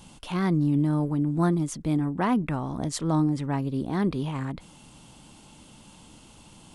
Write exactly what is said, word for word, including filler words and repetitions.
Can you know when one has been a ragdoll as long as Raggedy Andy had?